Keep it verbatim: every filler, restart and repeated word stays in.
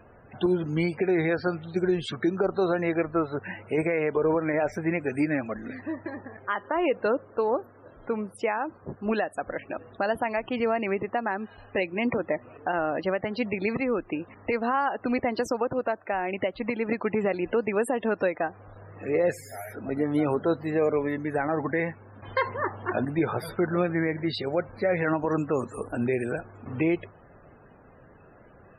तू मी इकडे हे असं तू तिकडे शूटिंग करतोस आणि हे करतोस, हे काय हे बरोबर नाही असं तिने कधी नाही म्हटलं. आता येतो तो तुमच्या मुलाचा प्रश्न. मला सांगा की जेव्हा निवेदिता मॅम प्रेग्नेंट होत्या, जेव्हा त्यांची डिलिव्हरी होती तेव्हा तुम्ही त्यांच्यासोबत होतात का, आणि त्याची डिलिव्हरी कुठे झाली तो दिवस आठवतोय का? येस, म्हणजे मी होतो तिच्याबरोबर. म्हणजे मी जाणार कुठे, अगदी हॉस्पिटलमध्ये मी अगदी शेवटच्या क्षणापर्यंत होतो अंधेरीला. डेट